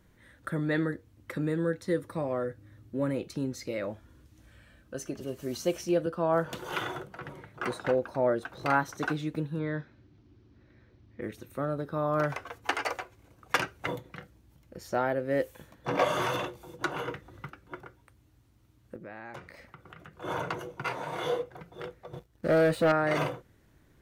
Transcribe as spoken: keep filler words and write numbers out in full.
commemor commemorative car, one eighteen scale. Let's get to the three sixty of the car. This whole car is plastic, as you can hear. Here's the front of the car, the side of it, the back, the other side,